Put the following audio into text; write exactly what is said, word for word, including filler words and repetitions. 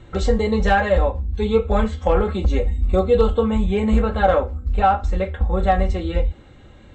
question देने जा रहे हो तो ये पॉइंट्स फॉलो कीजिए, क्योंकि दोस्तों मैं ये नहीं बता रहा हूँ कि आप सिलेक्ट हो जाने चाहिए